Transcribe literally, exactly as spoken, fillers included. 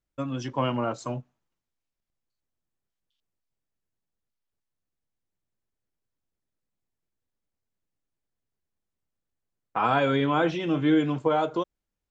anos de comemoração. Ah, eu imagino, viu? E não foi à toa.